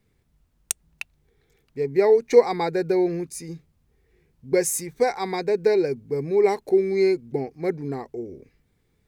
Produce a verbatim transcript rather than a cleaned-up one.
Biabiawo tso amadedewo ŋuti. Gbe si ƒe amadede le gbemu la ko ŋue gbɔ̃ meɖuna o.